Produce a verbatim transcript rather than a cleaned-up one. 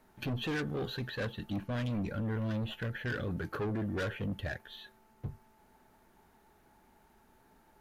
Considerable success at defining the underlying structure of the coded Russian text.